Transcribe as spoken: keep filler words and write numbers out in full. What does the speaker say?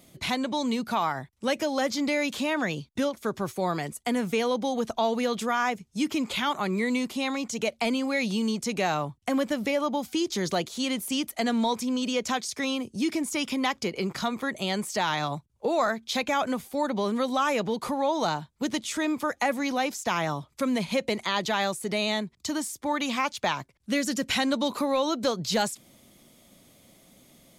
Dependable new car. Like a legendary Camry, built for performance and available with all-wheel drive, you can count on your new Camry to get anywhere you need to go. And with available features like heated seats and a multimedia touchscreen, you can stay connected in comfort and style. Or check out an affordable and reliable Corolla with a trim for every lifestyle. From the hip and agile sedan to the sporty hatchback, there's a dependable Corolla built just